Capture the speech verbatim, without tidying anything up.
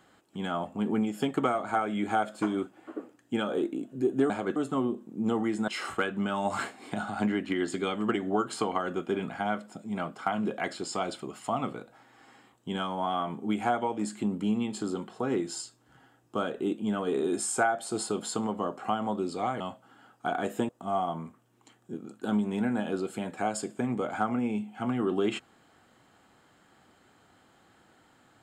You know, when, when you think about how you have to, you know, there, there was no no reason that treadmill a hundred years ago. Everybody worked so hard that they didn't have, you know, time to exercise for the fun of it. You know, um, we have all these conveniences in place, but it, you know, it, it saps us of some of our primal desire. You know, I, I think, um, I mean, the internet is a fantastic thing, but how many how many relationships